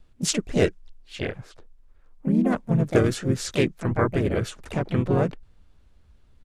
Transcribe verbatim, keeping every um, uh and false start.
Mister Pitt, she asked, were you not one of those who escaped from Barbados with Captain Blood?